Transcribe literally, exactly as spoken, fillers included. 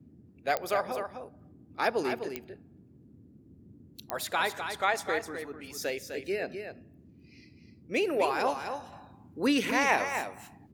That was our, that was hope. our hope. I believed, I believed it. it. Our, sky, our sky, skyscrapers, skyscrapers would be safe, safe again. again. Meanwhile, Meanwhile, we have, we have